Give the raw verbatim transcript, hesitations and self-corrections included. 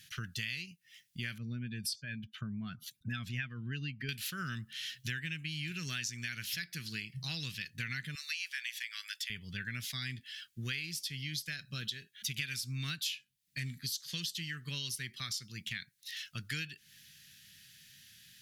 per day, you have a limited spend per month. Now, if you have a really good firm, they're going to be utilizing that effectively, all of it. They're not going to leave anything on the table. They're going to find ways to use that budget to get as much and as close to your goal as they possibly can. A good